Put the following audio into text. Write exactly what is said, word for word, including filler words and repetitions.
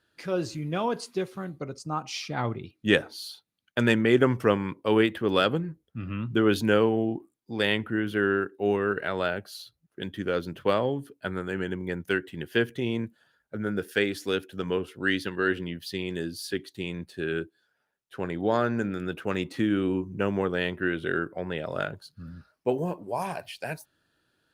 Because you know it's different, but it's not shouty. Yes. And they made them from oh eight to eleven. Mm-hmm. There was no Land Cruiser or L X in two thousand twelve. And then they made them again thirteen to fifteen. And then the facelift to the most recent version you've seen is sixteen to twenty-one. And then the twenty-two, no more Land Cruiser, only L X. Mm-hmm. But what watch? That's